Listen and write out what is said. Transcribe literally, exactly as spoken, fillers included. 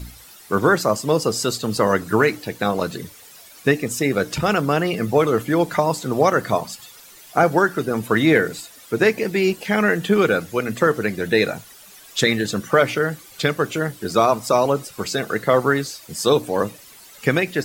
Reverse osmosis systems are a great technology. They can save a ton of money in boiler fuel cost and water cost. I've worked with them for years, but they can be counterintuitive when interpreting their data. Changes in pressure, temperature, dissolved solids, percent recoveries, and so forth can make just